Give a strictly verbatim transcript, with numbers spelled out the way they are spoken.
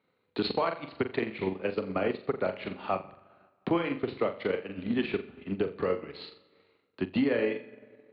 Despite its potential as a maize production hub, poor infrastructure and leadership hinder progress. The D A